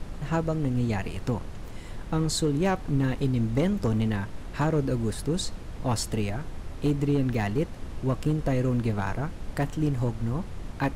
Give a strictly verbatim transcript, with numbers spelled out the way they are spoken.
habang nangyayari ito. Ang sulyap na inimbento ni na Harold Augustus, Austria, Adrian Galit, Joaquin Tyrone Guevara, Kathleen Hogno, at